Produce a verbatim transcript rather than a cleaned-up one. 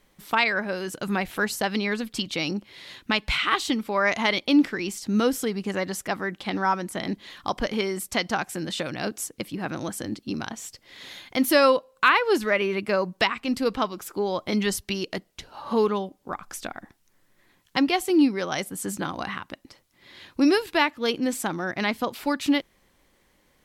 fire hose of my first seven years of teaching. My passion for it had increased, mostly because I discovered Ken Robinson. I'll put his TED Talks in the show notes. If you haven't listened, you must. And so I was ready to go back into a public school and just be a total rock star. I'm guessing you realize this is not what happened. We moved back late in the summer, and I felt fortunate